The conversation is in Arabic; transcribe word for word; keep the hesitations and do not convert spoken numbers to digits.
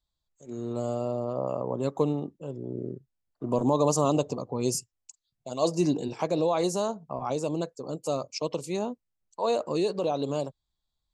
ال- وليكن ال- البرمجه مثلا عندك تبقى كويسه. يعني قصدي ال- الحاجه اللي هو عايزها او عايزها منك تبقى انت شاطر فيها، هو ي- هو يقدر يعلمها لك.